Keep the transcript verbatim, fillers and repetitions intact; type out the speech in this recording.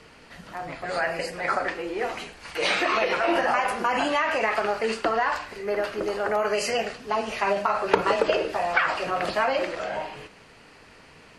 A lo mejor es mejor que yo. Bueno, Marina, que la conocéis todas, primero tiene el honor de ser la hija de Paco y Maite, para los que no lo saben.